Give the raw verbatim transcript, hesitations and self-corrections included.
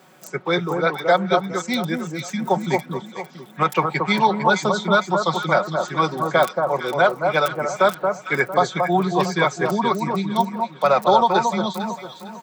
se pueden lograr cambios visibles y sin conflictos. Nuestro objetivo no es sancionar por sancionar, sino educar, ordenar y garantizar que el espacio público sea seguro y digno para todos los vecinos